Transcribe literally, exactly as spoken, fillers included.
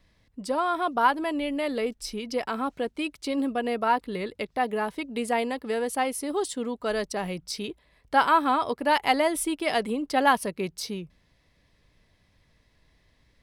जँ अहाँ बादमे निर्णय लैत छी जे अहाँ प्रतीक चिह्न बनयबाक लेल एकटा ग्राफिक डिजाइनक व्यवसाय सेहो शुरू करय चाहैत छी तँ अहाँ ओकरा एल एल सी के अधीन चला सकैत छी।